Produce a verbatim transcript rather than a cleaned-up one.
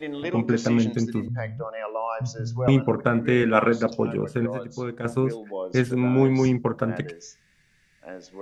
completamente en tus vidas. Muy importante la red de apoyo. O sea, en ese tipo de casos es muy, muy importante que